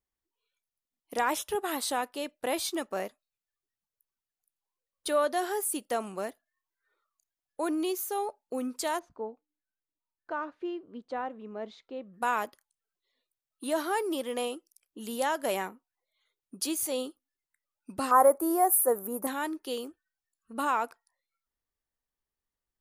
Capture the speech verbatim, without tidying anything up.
राष्ट्रभाषा के प्रश्न पर चौदह सितंबर उन्नीस सौ उनचास को काफी विचार विमर्श के बाद यह निर्णय लिया गया, जिसे भारतीय संविधान के भाग